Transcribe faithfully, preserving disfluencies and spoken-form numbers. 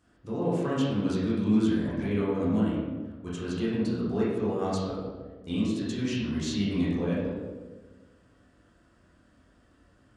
The little Frenchman was a good loser and paid over the money, which was given to the Blakeville Hospital, the institution receiving it gladly.